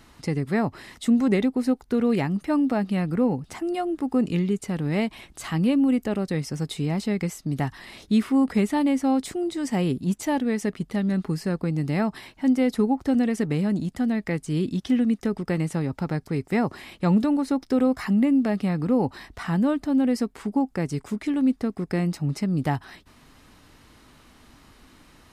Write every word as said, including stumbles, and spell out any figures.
되고요. 중부 내륙고속도로 양평 방향으로 창녕 부근 일, 이 차로에 장애물이 떨어져 있어서 주의하셔야겠습니다. 이후 괴산에서 충주 사이 이 차로에서 비탈면 보수하고 있는데요. 현재 조곡터널에서 매현 이 터널까지 이 킬로미터 구간에서 여파받고 있고요. 영동고속도로 강릉 방향으로 반월터널에서 부곡까지 구 킬로미터 구간 정체입니다.